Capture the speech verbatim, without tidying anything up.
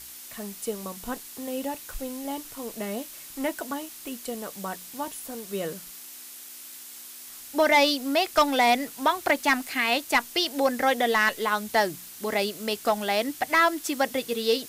khẳng trường bóng phấtในรัฐ Queensland ផងដែរនៅក្បែរទីជនបទ Watsonville បុរីមេកុងឡែនបងប្រចាំខែចាប់ពីbốn trămដុល្លារឡើងទៅបុរីមេកុងឡែនផ្ដើមជីវិតរីករាយ